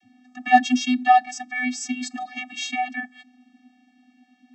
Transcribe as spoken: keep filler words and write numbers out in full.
The Belgian sheepdog is a very seasonal, heavy shedder.